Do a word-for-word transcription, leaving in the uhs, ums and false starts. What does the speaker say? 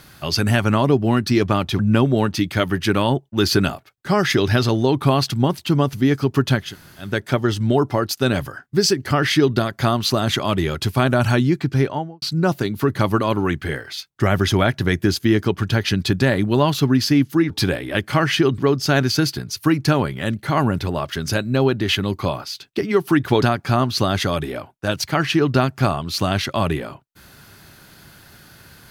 and have an auto warranty about to no warranty coverage at all? Listen up. CarShield has a low-cost month-to-month vehicle protection and that covers more parts than ever. Visit carshield.com slash audio to find out how you could pay almost nothing for covered auto repairs. Drivers who activate this vehicle protection today will also receive free today at CarShield roadside assistance, free towing, and car rental options at no additional cost. Get your free quote.com slash audio. That's carshield.com slash audio.